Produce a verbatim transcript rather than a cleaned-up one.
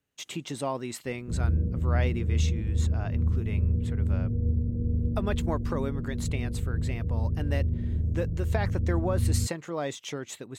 teaches all these things on a variety of issues, uh, including sort of a a much more pro-immigrant stance, for example, and that the the fact that there was this centralized church that was